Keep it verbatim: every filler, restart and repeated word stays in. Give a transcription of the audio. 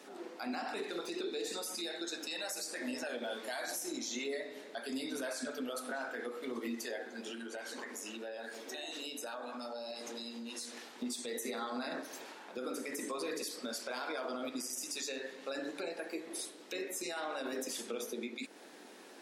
A napriek tomu tejto bežnosti, akože tie nás až tak nezaujímajú. Každý si ich žije a keď niekto začne o tom rozprávať, tak o chvíľu vidíte, ako ten druhý začne tak zývať. To nie je nič zaujímavé, to nie je nič, nič špeciálne. A dokonca, keď si pozriete správy alebo noviny, zistíte, že len úplne také špeciálne veci sú proste vypichnuté.